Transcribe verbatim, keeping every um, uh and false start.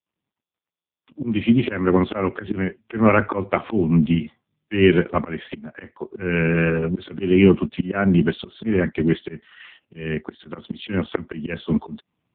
undici dicembre, quando sarà l'occasione per una raccolta fondi per la Palestina. Ecco, eh, voi sapete, io tutti gli anni per sostenere anche queste, eh, queste trasmissioni ho sempre chiesto un contributo